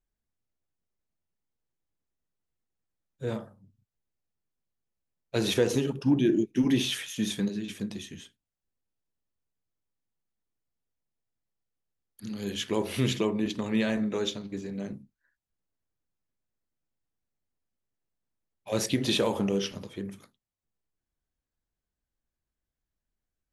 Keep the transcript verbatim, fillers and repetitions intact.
Ja. Also ich weiß nicht, ob du, di- ob du dich süß findest. Ich finde dich süß. Ich glaube, ich glaube nicht. Noch nie einen in Deutschland gesehen, nein. Aber es gibt dich auch in Deutschland auf jeden Fall.